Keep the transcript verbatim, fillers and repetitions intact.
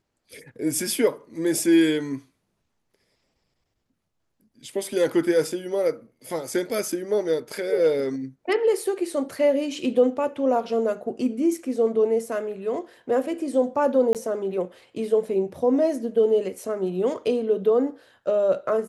C'est sûr, mais c'est. Je pense qu'il y a un côté assez humain là. Enfin, c'est même pas assez humain, mais un très. euh, Même les ceux qui sont très riches, ils donnent pas tout l'argent d'un coup. Ils disent qu'ils ont donné cinq millions, mais en fait, ils n'ont pas donné cinq millions. Ils ont fait une promesse de donner les cinq millions et ils le donnent euh, un